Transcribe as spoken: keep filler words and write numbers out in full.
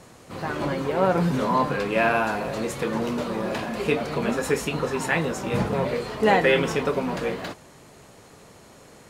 Tan mayor. No, pero ya en este mundo, ya comencé hace cinco o seis años y es como que claro. Me siento como que